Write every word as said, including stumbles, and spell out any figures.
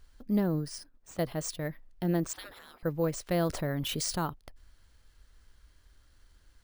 "Who knows," said Hester, and then somehow her voice failed her and she stopped.